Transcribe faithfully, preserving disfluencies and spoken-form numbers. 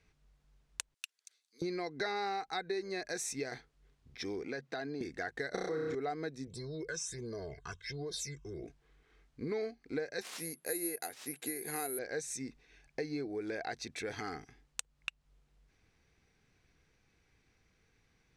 Nyinɔ gã aɖe nye esia. Dzo le ta nɛ gake eƒe dzo la medidi wu esi nɔ atuwo si o. No le esi eye asike hã le esi eye wo le atsitre hã.